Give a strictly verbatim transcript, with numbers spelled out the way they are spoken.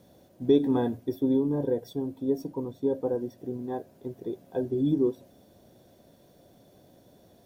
Beckmann estudió una reacción que ya se conocía para discriminar entre aldehídos.